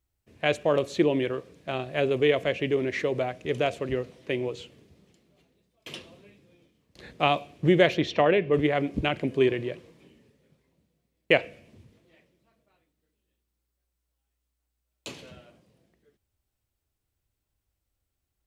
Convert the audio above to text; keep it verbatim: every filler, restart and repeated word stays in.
as part of Ceilometer, uh, as a way of actually doing a show back, if that's what your thing was. Uh, we've actually started, but we have not completed yet. Yeah.